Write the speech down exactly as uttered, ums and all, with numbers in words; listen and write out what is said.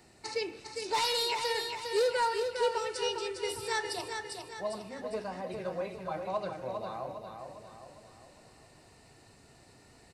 Right answer. You go, you keep on changing the subject. Well, I'm here because I had to get away from my father for a while.